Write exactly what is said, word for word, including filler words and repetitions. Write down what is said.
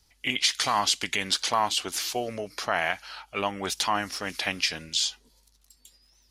Each class begins class with formal prayer along with time for intentions.